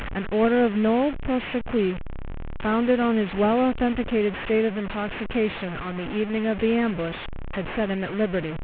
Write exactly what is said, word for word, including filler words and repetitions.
an order of nolle prosequi, founded on his well-authenticated state of intoxication on the evening of the ambush, had set him at liberty.